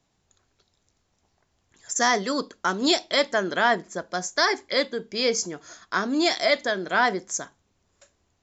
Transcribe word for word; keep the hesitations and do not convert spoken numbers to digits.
Салют, а мне это нравится, поставь эту песню, а мне это нравится.